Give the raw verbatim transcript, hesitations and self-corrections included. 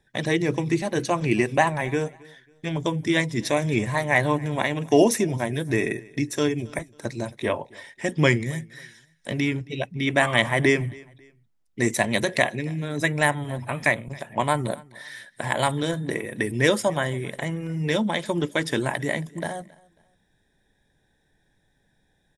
Anh thấy nhiều công ty khác được cho nghỉ liền ba ngày cơ, nhưng mà công ty anh chỉ cho anh nghỉ hai ngày thôi, nhưng mà anh vẫn cố xin một ngày nữa để đi chơi một cách thật là kiểu hết mình ấy. Anh đi đi ba ngày hai đêm để trải nghiệm tất cả những ờ, danh lam thắng cảnh, cả món ăn ở ở Hạ Long nữa, để để nếu sau này anh, nếu mà anh không được quay trở lại thì anh cũng đã